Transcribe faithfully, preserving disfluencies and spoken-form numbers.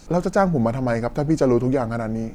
แล้วจะจ้างผมมาทำไมครับถ้าพี่จะรู้ทุกอย่างขนาดนี้